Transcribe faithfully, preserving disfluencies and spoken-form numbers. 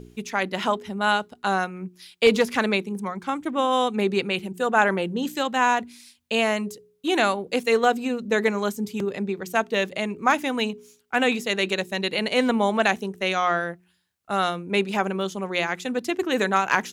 You tried to help him up. Um, it just kind of made things more uncomfortable. Maybe it made him feel bad or made me feel bad. And, you know, if they love you, they're going to listen to you and be receptive. And my family, I know you say they get offended. And in the moment, I think they are um, maybe have an emotional reaction. But typically, they're not actually